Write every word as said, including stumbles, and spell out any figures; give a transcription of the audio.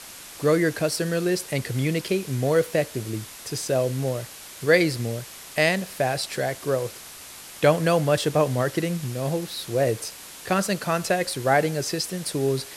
Grow your customer list and communicate more effectively to sell more, raise more, and fast-track growth. Don't know much about marketing? No sweat. Constant Contact's writing assistant tools